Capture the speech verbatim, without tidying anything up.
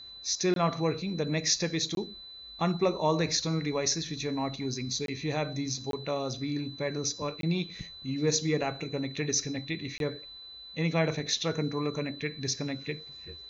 still not working, the next step is to unplug all the external devices which you're not using. So if you have these Votas, wheel, pedals, or any U S B adapter connected, disconnected. If you have any kind of extra controller connected, disconnected.